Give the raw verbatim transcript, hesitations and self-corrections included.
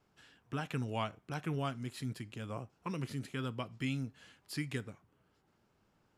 Black and white. Black and white mixing together. I'm not mixing together, but being together.